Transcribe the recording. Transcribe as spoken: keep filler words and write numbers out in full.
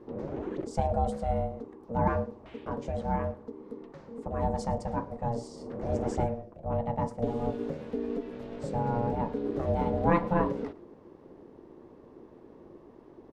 Same goes to Varane. I'll choose Varane for my other centre back because he's the same, one of the best in the world. So yeah, and then right back,